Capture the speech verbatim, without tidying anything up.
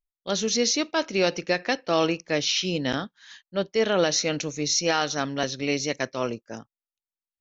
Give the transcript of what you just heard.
L'Associació Patriòtica Catòlica Xina no té relacions oficials amb l'Església Catòlica.